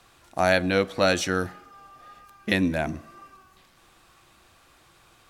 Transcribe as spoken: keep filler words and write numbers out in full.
I have no pleasure in them.